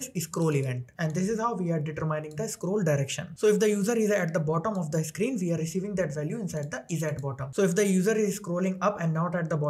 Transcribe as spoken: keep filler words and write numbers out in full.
scroll event, and this is how we are determining the scroll direction. So if the user is at the bottom of the screen, we are receiving that value inside the is at bottom. So if the user is scrolling up and not at the bottom,